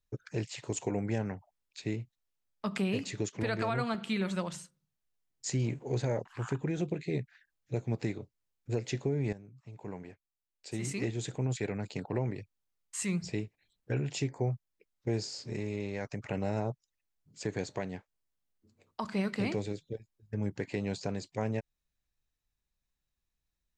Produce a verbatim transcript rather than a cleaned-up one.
El chico es colombiano, ¿sí? Ok, El chico es pero colombiano. acabaron aquí los dos. Sí, o sea, fue fue curioso porque, o sea, como te digo, o sea, el chico vivía en, en Colombia, Sí, ¿sí? sí, Ellos se conocieron aquí en Colombia, sí. ¿sí? Pero el chico, pues, eh, a temprana edad se fue a España. Ok, ok. Entonces, pues, desde muy pequeño está en España.